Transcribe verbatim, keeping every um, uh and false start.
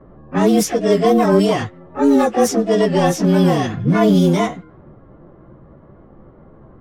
Ayos ka talaga na kuya. Ang lakas mo talaga sa mga mahina.